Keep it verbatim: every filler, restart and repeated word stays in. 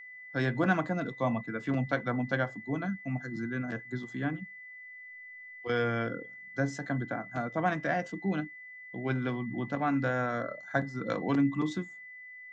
هي الجونة مكان الإقامة كده، في منتجع، ده منتجع في الجونة، هم حاجزين لنا، هيحجزوا فيه يعني. وده السكن بتاعنا طبعا، انت قاعد في الجونة، وال- وطبعا ده حجز اول انكلوسيف.